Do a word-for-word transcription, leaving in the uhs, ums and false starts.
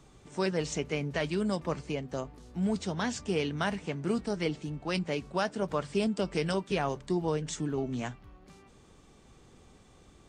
Fue del setenta y uno por ciento, mucho más que el margen bruto del cincuenta y cuatro por ciento que Nokia obtuvo en su Lumia.